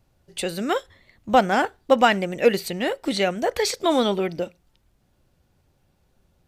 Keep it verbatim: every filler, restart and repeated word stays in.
çözümü bana babaannemin ölüsünü kucağımda taşıtmaman olurdu.